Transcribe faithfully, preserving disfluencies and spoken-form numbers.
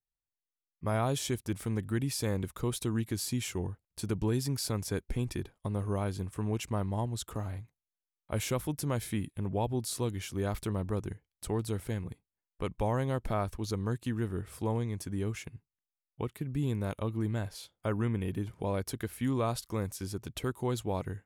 My eyes shifted from the gritty sand of Costa Rica's seashore to the blazing sunset painted on the horizon from which my mom was crying. I shuffled to my feet and wobbled sluggishly after my brother, towards our family, but barring our path was a murky river flowing into the ocean. What could be in that ugly mess? I ruminated while I took a few last glances at the turquoise water